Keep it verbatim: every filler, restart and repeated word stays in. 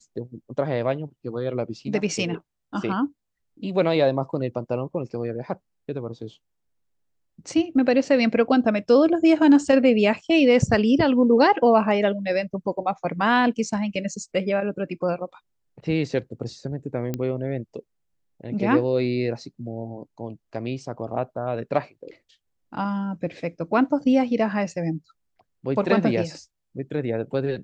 este, un un traje de baño porque voy a ir a la De piscina. eh, piscina. sí. Ajá. Y bueno, y además con el pantalón con el que voy a viajar. ¿Qué te parece eso? Sí, me parece bien, pero cuéntame, ¿todos los días van a ser de viaje y de salir a algún lugar o vas a ir a algún evento un poco más formal, quizás en que necesites llevar otro tipo de ropa? Sí, cierto. Precisamente también voy a un evento en el que ¿Ya? debo ir así como con camisa, corbata, de traje. De hecho. Ah, perfecto. ¿Cuántos días irás a ese evento? Voy ¿Por tres cuántos días. días? Voy tres días. Después de,